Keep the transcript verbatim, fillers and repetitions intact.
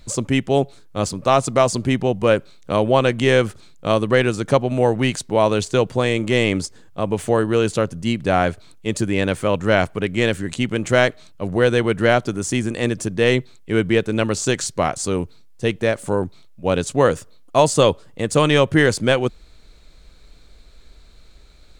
some people, uh, some thoughts about some people, but uh, want to give uh, the Raiders a couple more weeks while they're still playing games uh, before we really start to deep dive into the N F L draft. But again, if you're keeping track of where they would draft if the season ended today, it would be at the number six spot. So take that for what it's worth. Also, Antonio Pierce met with